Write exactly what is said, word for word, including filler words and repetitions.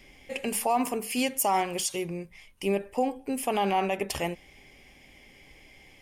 wird in Form von vier Zahlen geschrieben, die mit Punkten voneinander getrennt sind.